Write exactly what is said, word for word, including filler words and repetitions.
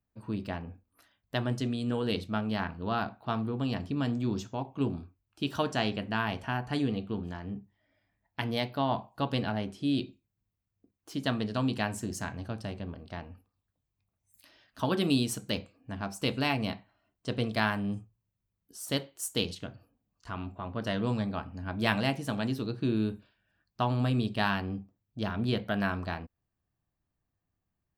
คุยกันแต่มันจะมี knowledge บางอย่างหรือว่าความรู้บางอย่างที่มันอยู่เฉพาะกลุ่มที่เข้าใจกันได้ถ้าถ้าอยู่ในกลุ่มนั้นอันนี้ก็ก็เป็นอะไรที่ที่จำเป็นจะต้องมีการสื่อสารให้เข้าใจกันเหมือนกันเขาก็จะมีสเต็ปนะครับสเต็ปแรกเนี่ยจะเป็นการ set stage ก่อนทำความเข้าใจร่วมกันก่อนนะครับอย่างแรกที่สำคัญที่สุดก็คือต้องไม่มีการหยามเหยียดประณามกัน